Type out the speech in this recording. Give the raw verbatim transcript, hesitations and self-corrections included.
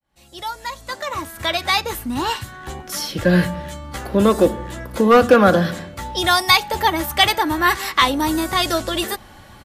いろんな人から好かれたいですね。違う、この子小悪魔だ。いろんな人から好かれたまま曖昧な態度を取り続け